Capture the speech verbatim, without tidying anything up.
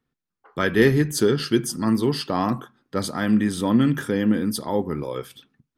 Bei der Hitze schwitzt man so stark, dass einem die Sonnencreme ins Auge läuft.